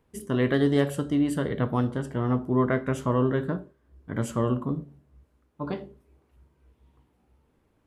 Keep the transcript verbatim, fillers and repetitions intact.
তাহলে এটা যদি একশো তিরিশ হয় এটা পঞ্চাশ, কেননা পুরোটা একটা সরল রেখা, এটা সরল কোণ। ওকে,